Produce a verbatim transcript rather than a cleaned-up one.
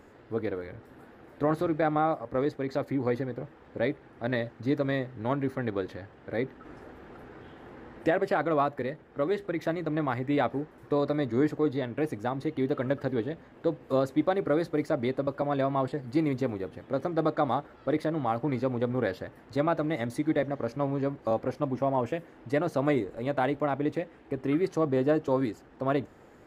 વગેરે વગેરે. ત્રણસો રૂપિયામાં પ્રવેશ પરીક્ષા ફી હોય છે મિત્રો, રાઈટ, અને જે તમે નોન રિફંડેબલ છે, રાઈટ. ત્યાર પછી આગળ વાત કરીએ પ્રવેશ પરીક્ષાની તમને માહિતી આપું તો તમે જોઈ શકો જે એન્ટ્રન્સ એક્ઝામ છે કેવી રીતે કન્ડક્ટ થતી હોય છે. તો સ્પીપાની પ્રવેશ પરીક્ષા બે તબક્કામાં લેવામાં આવશે, જે નીચે મુજબ છે. પ્રથમ તબક્કામાં પરીક્ષાનું માળખું નીચે મુજબનું રહેશે, જેમાં તમને એમસીક્યુ ટાઈપના પ્રશ્નો મુજબ પ્રશ્નો પૂછવામાં આવશે, જેનો સમય અહીંયા તારીખ પણ આપેલી છે કે ત્રેવીસ છ બે હજાર ચોવીસ તમારી